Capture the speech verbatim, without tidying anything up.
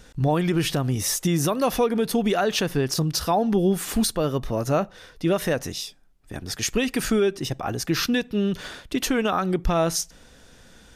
Moin liebe Stammis, die Sonderfolge mit Tobi Altscheffel zum Traumberuf Fußballreporter, die war fertig. Wir haben das Gespräch geführt, ich habe alles geschnitten, die Töne angepasst.